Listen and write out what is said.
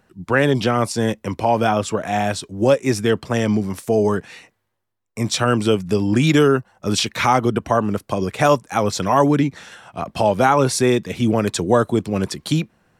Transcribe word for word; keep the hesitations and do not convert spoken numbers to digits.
Brandon Johnson and Paul Vallis were asked, what is their plan moving forward in terms of the leader of the Chicago Department of Public Health, Allison Arwady? Uh, Paul Vallis said that he wanted to work with, wanted to keep